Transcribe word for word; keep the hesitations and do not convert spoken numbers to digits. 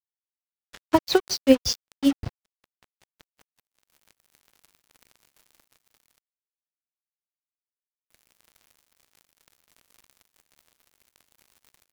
Отсутствие семьи.